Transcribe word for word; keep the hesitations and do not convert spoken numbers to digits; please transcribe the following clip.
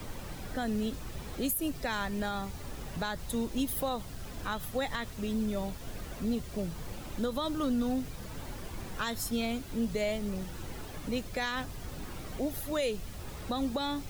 Kani, isinka na batu ifo afwe akbinyon nikun. Novembre nous afien nde nous. Nika ufwe bang bang